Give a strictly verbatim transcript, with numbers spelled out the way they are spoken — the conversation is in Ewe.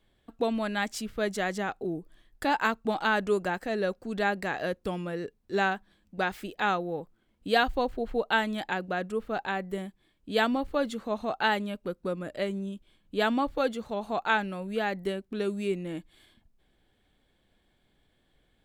Akpɔ mɔ na tsi ƒe dzadza o, ke akpɔ aɖo gake le ku ɖe ga etɔ̃ me la, gbafi awɔ. Ya ƒe ƒoƒo anye agbadroƒe ade, yame ƒe dzuxɔxɔ anye kpekpeme enyi, yame ƒe dzuxɔxɔ anɔ wuiade kple wuiene.